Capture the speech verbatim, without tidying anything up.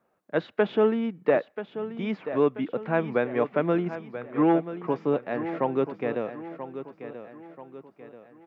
especially that especially this that will be a time when your families grow closer and stronger together.